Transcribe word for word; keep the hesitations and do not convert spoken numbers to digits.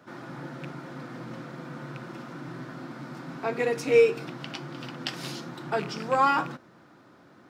I'm going to take a drop